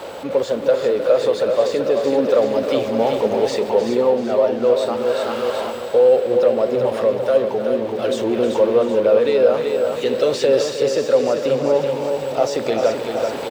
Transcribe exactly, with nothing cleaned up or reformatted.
Un porcentaje de casos el paciente tuvo un traumatismo, como que se comió una baldosa, o un traumatismo frontal común al subir un cordón de la vereda, y entonces ese traumatismo hace que el